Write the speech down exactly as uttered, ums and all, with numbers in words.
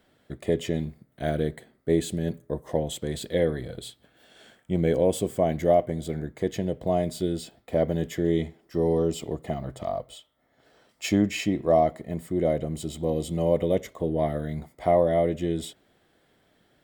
your kitchen, attic, basement, or crawl space areas. You may also find droppings under kitchen appliances, cabinetry, drawers, or countertops. Chewed sheetrock and food items, as well as gnawed electrical wiring, power outages,